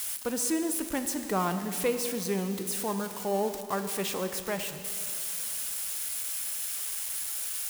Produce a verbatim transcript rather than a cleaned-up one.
But as soon as the prince had gone, her face resumed its former cold, artificial expression.